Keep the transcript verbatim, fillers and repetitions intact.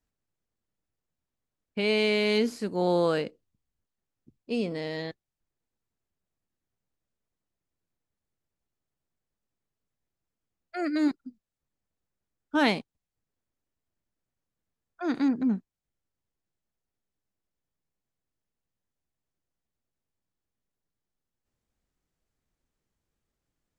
へえ、すごい。いいね。うんうん。はい。うんうんうん。